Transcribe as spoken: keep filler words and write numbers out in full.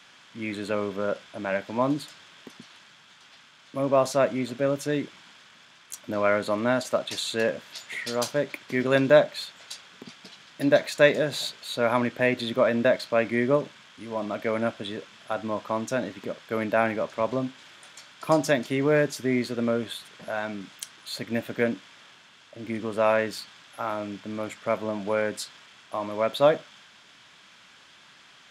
users over American ones. Mobile site usability, no errors on there, so that's just surf traffic. Google index, index status, so how many pages you got indexed by Google. You want that going up as you add more content. If you got going down, you got a problem. Content keywords, these are the most um, significant in Google's eyes and the most prevalent words on the website.